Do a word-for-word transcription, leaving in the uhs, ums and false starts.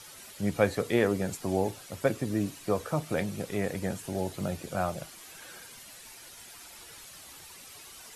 and you place your ear against the wall, effectively you're coupling your ear against the wall to make it louder.